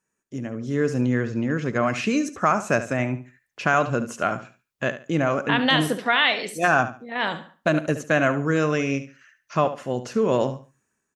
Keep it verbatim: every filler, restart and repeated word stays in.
you know, years and years and years ago. And she's processing childhood stuff, uh, you know. I'm and, not and, surprised. Yeah. Yeah. And it's been a really helpful tool